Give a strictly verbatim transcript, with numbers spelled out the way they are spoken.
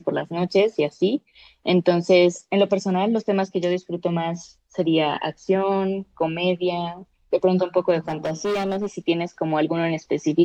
por las noches y así. Entonces, en lo personal, los temas que yo disfruto más sería acción, comedia, de pronto un poco de fantasía. No sé si tienes como alguno en específico